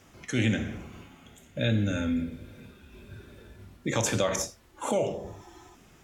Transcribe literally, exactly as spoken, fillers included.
Corinne. En um, ik had gedacht, goh,